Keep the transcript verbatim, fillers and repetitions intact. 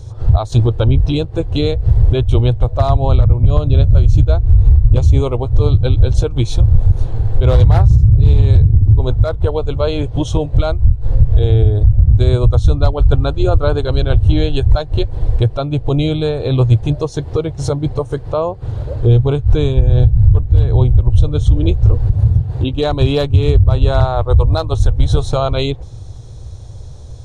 a cincuenta mil clientes que, de hecho, mientras estábamos en la reunión y en esta visita, ya ha sido repuesto el, el, el servicio. Pero además, eh, comentar que Aguas del Valle dispuso un plan eh, de dotación de agua alternativa a través de camiones aljibe y estanque que están disponibles en los distintos sectores que se han visto afectados eh, por este corte o interrupción del suministro, y que a medida que vaya retornando el servicio se van a ir